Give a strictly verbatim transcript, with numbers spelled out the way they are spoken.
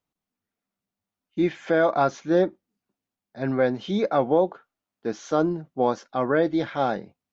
He fell asleep, and when he awoke the sun was already high.